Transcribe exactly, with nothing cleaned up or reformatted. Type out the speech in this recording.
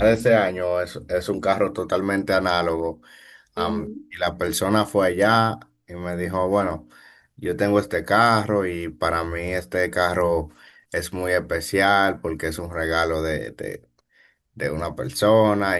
de este año es, es un carro totalmente análogo. Am, Ujú. y la persona fue allá y me dijo, bueno, yo tengo este carro y para mí este carro es muy especial porque es un regalo de, de, de una persona